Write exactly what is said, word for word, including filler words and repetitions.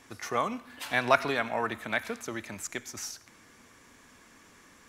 the drone. And luckily, I'm already connected, so we can skip this